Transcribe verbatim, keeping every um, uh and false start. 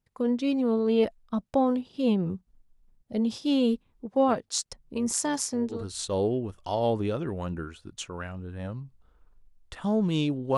continually upon him, and he watched incessantly his soul with all the other wonders that surrounded him. Tell me what